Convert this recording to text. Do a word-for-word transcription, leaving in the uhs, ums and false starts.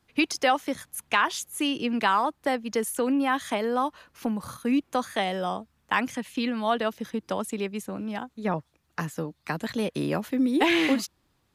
Heute darf ich zu Gast sein im Garten bei der Sonja Keller vom Kräuterkeller. Danke vielmals, darf ich heute da sein, liebe Sonja. Ja, also gerade ein bisschen eher für mich.